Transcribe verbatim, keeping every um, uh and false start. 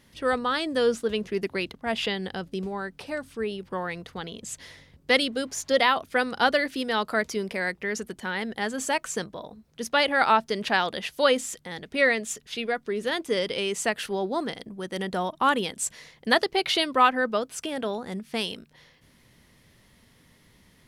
to remind those living through the Great Depression of the more carefree Roaring Twenties. Betty Boop stood out from other female cartoon characters at the time as a sex symbol. Despite her often childish voice and appearance, she represented a sexual woman with an adult audience, and that depiction brought her both scandal and fame.